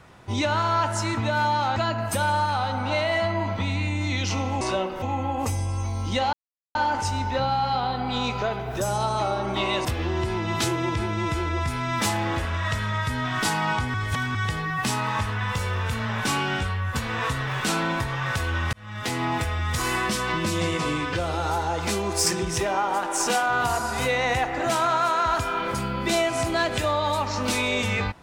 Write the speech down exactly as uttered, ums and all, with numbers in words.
Я тебя, когда не увижу, забуду. Я тебя никогда не забуду. Не мигают, слезятся от ветра безнадежные